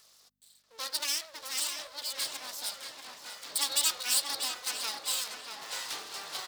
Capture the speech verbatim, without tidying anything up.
भगवान भगवान बुरी नजरों से जो मेरा भाई लोग लगता है